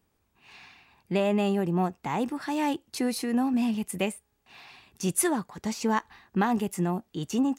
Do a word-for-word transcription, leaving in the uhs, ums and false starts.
例年よりもだいぶ早い中秋の名月です。実は今年は満月のいちに